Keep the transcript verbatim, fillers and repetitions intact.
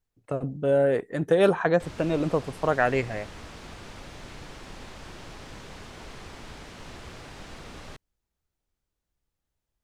طب آه، انت ايه الحاجات التانية اللي انت بتتفرج عليها يعني؟